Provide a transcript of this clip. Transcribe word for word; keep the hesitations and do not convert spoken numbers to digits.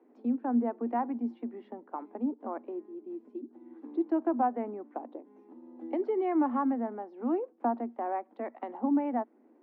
team from the Abu Dhabi Distribution Company, or A D D C, to talk about their new project. Engineer Mohammed Al Mazroui, project director, and Humaid